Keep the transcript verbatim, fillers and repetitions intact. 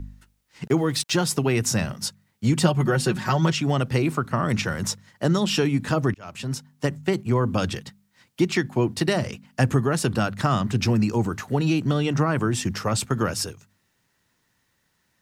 It works just the way it sounds. You tell Progressive how much you want to pay for car insurance, and they'll show you coverage options that fit your budget. Get your quote today at Progressive dot com to join the over twenty-eight million drivers who trust Progressive.